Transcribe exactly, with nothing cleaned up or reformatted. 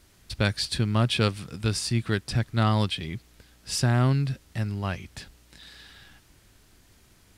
aspects to much of the secret technology: sound and light.